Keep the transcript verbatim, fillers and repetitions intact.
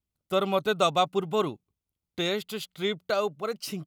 ଡାକ୍ତର ମତେ ଦବା ପୂର୍ବରୁ ଟେଷ୍ଟ ଷ୍ଟ୍ରିପ୍‌ଟା ଉପରେ ଛିଙ୍କ